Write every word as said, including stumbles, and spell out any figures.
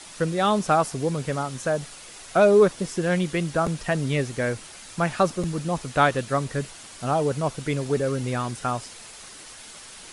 From the almshouse a woman came out and said, "Oh, if this had only been done ten years ago, my husband would not have died a drunkard, and I would not have been a widow in the almshouse."